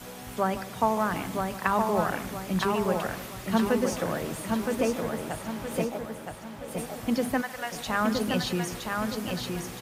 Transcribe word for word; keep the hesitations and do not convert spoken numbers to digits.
like Paul Ryan, like Al Gore, and Judy Woodruff. Come for the stories, come for the stories, into some of the most challenging issues, challenging issues.